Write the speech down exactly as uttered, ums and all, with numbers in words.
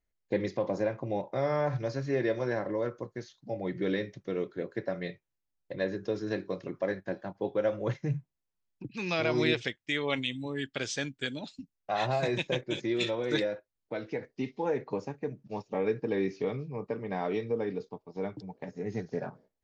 que mis papás eran como, ah, no sé si deberíamos dejarlo ver porque es como muy violento, pero creo que también en ese entonces el control parental tampoco era muy, No era muy muy, efectivo ni muy presente, ¿no? ajá, exacto, sí, uno veía cualquier tipo de cosa que mostraban en televisión, uno terminaba viéndola y los papás eran como que así se enteraban.